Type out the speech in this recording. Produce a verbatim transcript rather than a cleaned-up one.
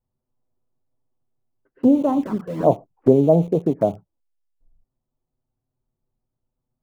Vielen Dank, Andrea. Auch vielen Dank, Jessica.